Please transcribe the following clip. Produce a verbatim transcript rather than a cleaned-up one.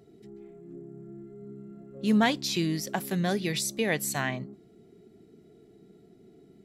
You might choose a familiar spirit sign.